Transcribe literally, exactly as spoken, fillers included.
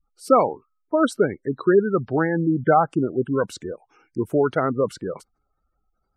So, first thing, it created a brand new document with your upscale, your four times upscales.